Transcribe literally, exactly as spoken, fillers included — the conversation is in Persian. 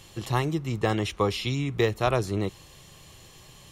دلتنگ دیدنش باشی بهتر از اینه.